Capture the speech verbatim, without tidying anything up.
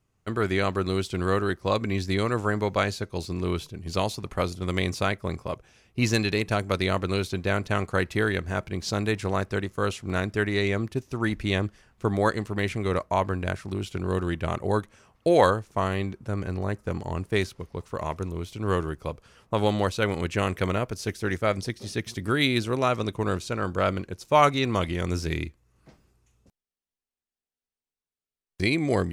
member of the Auburn Lewiston Rotary Club, and he's the owner of Rainbow Bicycles in Lewiston. He's also the president of the Maine Cycling Club. He's in today talking about the Auburn Lewiston Downtown Criterium happening Sunday, July thirty-first from nine thirty a.m. to three p.m. For more information, go to auburn dash lewiston rotary dot org or find them and like them on Facebook. Look for Auburn Lewiston Rotary Club. We'll have one more segment with John coming up at six thirty-five and sixty-six degrees. We're live on the corner of Center and Bradman. It's foggy and muggy on the Z. Z, more